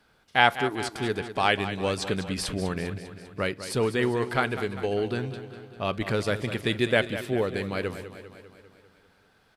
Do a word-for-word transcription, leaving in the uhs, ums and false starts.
after it was clear that Biden was going to be sworn in, right? So they were kind of emboldened uh, because I think if they did that before, they might have